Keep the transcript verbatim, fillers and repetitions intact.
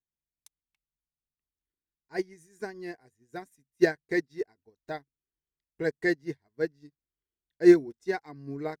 Ayiziza nye aziza si tia kedzi agɔta kple kedzi havedzi eye wòtia amu la